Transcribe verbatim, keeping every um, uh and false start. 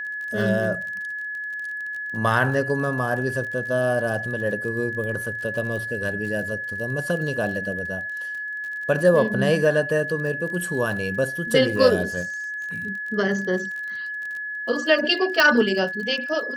हम्म। अ, मारने को मैं मार भी सकता था, रात में लड़के को भी पकड़ सकता था, मैं उसके घर भी जा सकता था, मैं सब निकाल लेता बता। पर जब अपना ही हम्म। गलत है तो मेरे पे कुछ हुआ नहीं, बस तू चली जा बिल्कुल। यहाँ से। बस बस। उस लड़के को क्या बोलेगा तू? देखो,